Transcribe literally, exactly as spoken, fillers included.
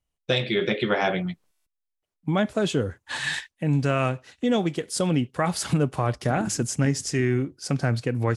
Thank you. Thank you for having me. My pleasure. And, uh, you know, we get so many props on the podcast. It's nice to sometimes get voice